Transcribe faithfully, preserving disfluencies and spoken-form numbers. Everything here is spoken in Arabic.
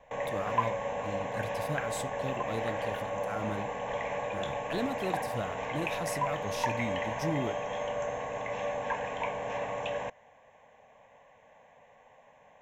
وأعراض لارتفاع السكر، وأيضا كيف نتعامل مع علامات الارتفاع، من الحس بعطش شديد، الجوع.